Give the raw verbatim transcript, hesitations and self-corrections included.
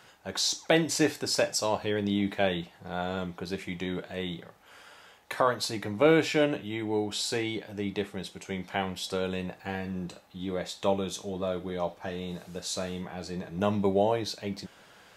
expensive the sets are here in the U K, um, because if you do a currency conversion you will see the difference between pound sterling and U S dollars, although we are paying the same as in number wise. eighty